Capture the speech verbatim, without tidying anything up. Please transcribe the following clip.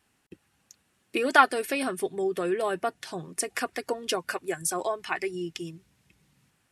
表達對飛行服務隊內不同職級的工作及人手安排的意見